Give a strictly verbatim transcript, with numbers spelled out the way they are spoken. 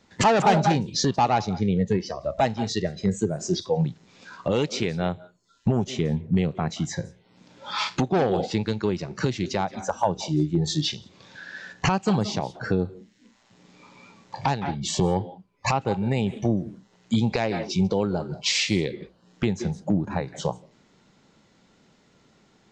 它的半径是八大行星里面最小的，半径是两千四百四十公里，而且呢，目前没有大气层。不过我先跟各位讲，科学家一直好奇的一件事情，它这么小颗，按理说它的内部应该已经都冷却了，变成固态状。